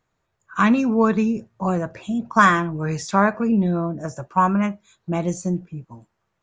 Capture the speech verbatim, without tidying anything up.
Aniwodi or the Paint Clan were historically known as the prominent medicine people.